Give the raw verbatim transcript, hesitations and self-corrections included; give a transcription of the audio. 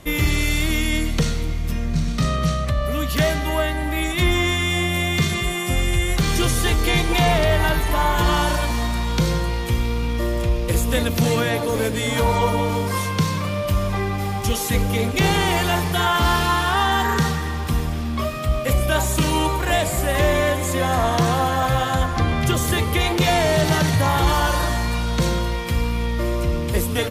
fluyendo en mí. Yo sé que en el altar está el fuego de Dios. Yo sé que en el altar está su presencia. Yo sé que en el altar está el